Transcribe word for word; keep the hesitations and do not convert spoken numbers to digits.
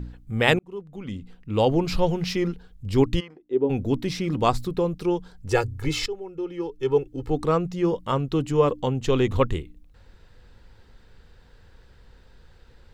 ম্যানগ্রোভগুলি লবণ সহনশীল, জটিল এবং গতিশীল বাস্তুতন্ত্র যা গ্রীষ্মমণ্ডলীয় এবং উপক্রান্তীয় আন্তঃজোয়ার অঞ্চলে ঘটে।